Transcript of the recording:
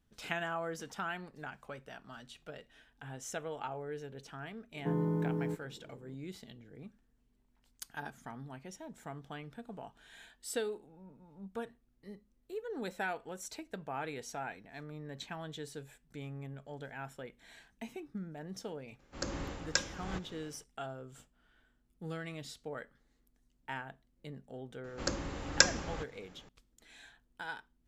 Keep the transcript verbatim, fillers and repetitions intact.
ten hours a time, not quite that much, but uh, several hours at a time, and got my first overuse injury uh, from, like I said, from playing pickleball. So, but even without, let's take the body aside, I mean, the challenges of being an older athlete, I think mentally, the challenges of learning a sport at an older, at an older age. Uh,